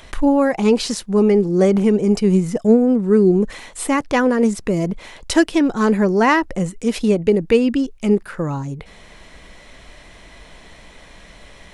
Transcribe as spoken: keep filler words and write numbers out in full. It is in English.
Poor anxious woman led him into his own room, sat down on his bed, took him on her lap as if he had been a baby, and cried.